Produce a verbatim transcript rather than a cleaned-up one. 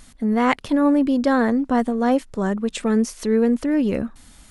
and that can only be done by the lifeblood which runs through and through you.